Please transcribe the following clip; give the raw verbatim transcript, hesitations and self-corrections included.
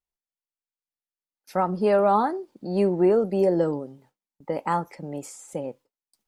From here on, you will be alone, the alchemist said.